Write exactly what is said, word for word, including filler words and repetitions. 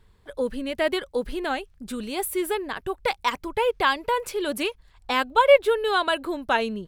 অভিনেতাদের অভিনয়ে Julius caesar নাটকটা এতটাই টানটান ছিল যে একবারের জন্যও আমার ঘুম পায়নি।